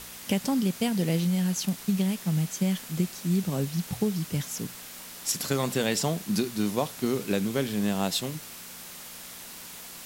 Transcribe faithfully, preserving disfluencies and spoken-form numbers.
Qu'attendent les pères de la génération Y en matière d'équilibre vie pro, vie perso ? C'est très intéressant de, de voir que la nouvelle génération